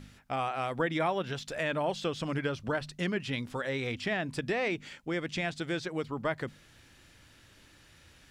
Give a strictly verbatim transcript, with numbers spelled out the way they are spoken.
uh, a radiologist and also someone who does breast imaging for A H N. Today, we have a chance to visit with Rebecca